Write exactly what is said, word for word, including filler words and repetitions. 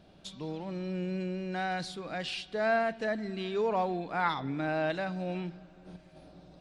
يصدر الناس أشتاتا ليروا أعمالهم